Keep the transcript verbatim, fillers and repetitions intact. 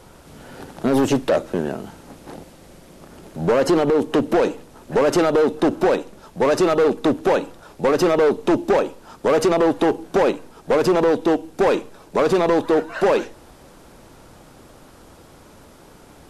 Она звучит так примерно. Буратино был тупой. Буратино был тупой. Буратино был тупой. Буратино был тупой. Буратино был тупой. Буратино был тупой. Буратино был тупой.